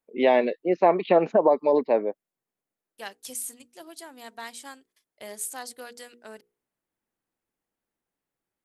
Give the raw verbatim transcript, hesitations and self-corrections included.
Yani insan bir kendine bakmalı tabii. Ya kesinlikle hocam ya ben şu an e, staj gördüğüm öğ-